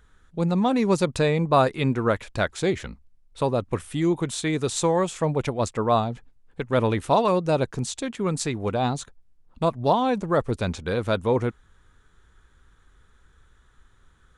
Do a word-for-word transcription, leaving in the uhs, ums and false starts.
When the money was obtained by indirect taxation, so that but few could see the source from which it was derived, it readily followed that a constituency would ask, not why the representative had voted